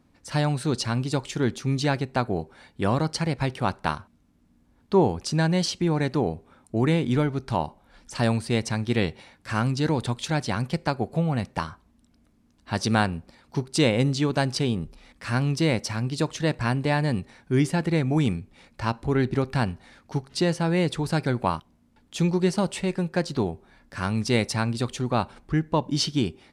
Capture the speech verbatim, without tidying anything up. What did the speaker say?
사형수 장기 적출을 중지하겠다고 여러 차례 밝혀왔다. 또 지난해 십이월에도 올해 일월부터 사형수의 장기를 강제로 적출하지 않겠다고 공언했다. 하지만 국제 엔지오 단체인 강제 장기 적출에 반대하는 의사들의 모임 다포를 비롯한 국제사회의 조사 결과 중국에서 최근까지도 강제 장기 적출과 불법 이식이